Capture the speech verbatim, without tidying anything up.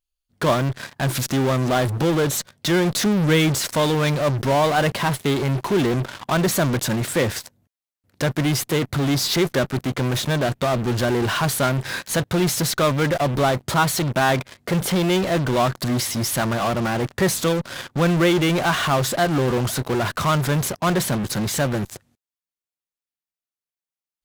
gun and fifty-one live bullets during two raids following a brawl at a cafe in Kulim on December twenty-fifth. Deputy State Police Chief Deputy Commissioner Dato Abdul Jalil Hassan said police discovered a black plastic bag containing a Glock three C semi-automatic pistol when raiding a house at Lorong Sekolah Convent on December twenty-seventh.